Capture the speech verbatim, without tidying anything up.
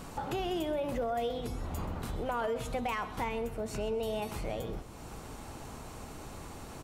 What do you enjoy most about playing for Sydney F C?